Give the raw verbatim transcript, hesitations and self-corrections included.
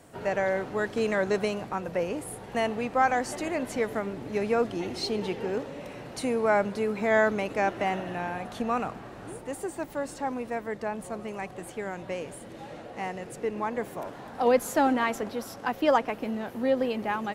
that are working or living on the base. Then we brought our students here from Yoyogi, Shinjuku, to um, do hair, makeup, and uh, kimono. This is the first time we've ever done something like this here on base, and it's been wonderful. Oh, it's so nice. I just, I feel like I can really endow my